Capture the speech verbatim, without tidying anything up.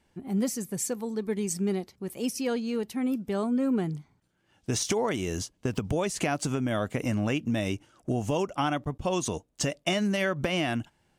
And this is the Civil Liberties Minute with A C L U attorney Bill Newman. The story is that the Boy Scouts of America in late May will vote on a proposal to end their ban